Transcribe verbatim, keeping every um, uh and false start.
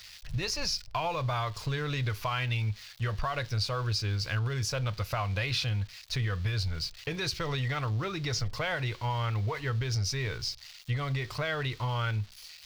This is all about clearly defining your product and services and really setting up the foundation to your business. In this pillar, you're going to really get some clarity on what your business is. You're going to get clarity on